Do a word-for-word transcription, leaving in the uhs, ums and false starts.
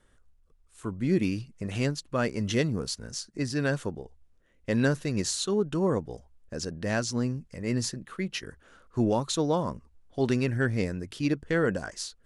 For beauty, enhanced by ingenuousness, is ineffable, and nothing is so adorable as a dazzling and innocent creature who walks along, holding in her hand the key to paradise,